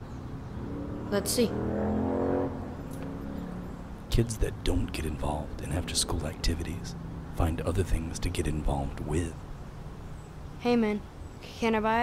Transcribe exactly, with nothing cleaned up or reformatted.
Let's see. Kids that don't get involved in after-school activities find other things to get involved with. Hey man, can I buy